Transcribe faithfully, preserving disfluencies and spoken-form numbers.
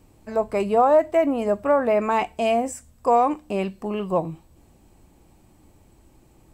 Lo que yo he tenido problema es con el pulgón.